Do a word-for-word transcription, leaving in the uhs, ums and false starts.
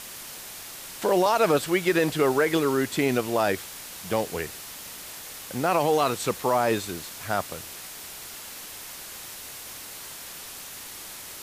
For a lot of us, we get into a regular routine of life, don't we? And not a whole lot of surprises happen.